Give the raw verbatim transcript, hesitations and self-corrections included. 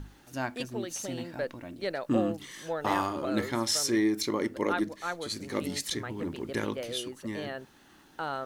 zákazník si nechá poradit. Hmm. A nechá si třeba i poradit, co se týká výstřihu nebo délky sukně.